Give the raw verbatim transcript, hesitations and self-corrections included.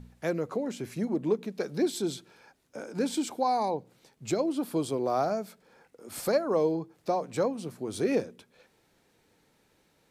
And of course, if you would look at that, this is, uh, this is while Joseph was alive, Pharaoh thought Joseph was it.